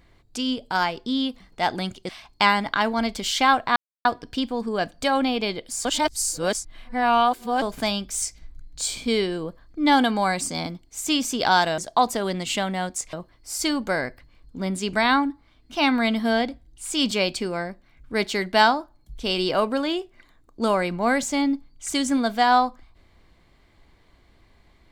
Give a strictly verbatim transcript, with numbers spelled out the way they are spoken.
D I E. That link is, and I wanted to shout out the people who have donated special thanks to Nona Morrison, Cece Otto is also in the show notes, Sue Burke, Lindsey Brown, Cameron Hood, C J Tour, Richard Bell, Katie Oberly, Lori Morrison, Susan Lavelle,